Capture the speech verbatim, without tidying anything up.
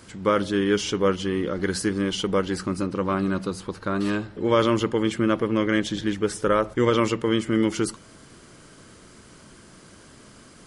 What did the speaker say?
bardziej, jeszcze bardziej agresywnie, jeszcze bardziej skoncentrowani na to spotkanie. Uważam, że powinniśmy na pewno ograniczyć liczbę strat i uważam, że powinniśmy mimo wszystko